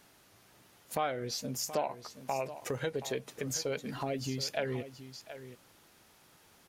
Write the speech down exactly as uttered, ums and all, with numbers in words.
Fires and stock are prohibited in certain high-use areas.